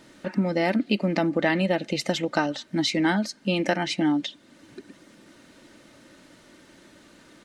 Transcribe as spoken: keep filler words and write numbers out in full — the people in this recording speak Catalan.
Art modern i contemporani d'artistes locals, nacionals i internacionals.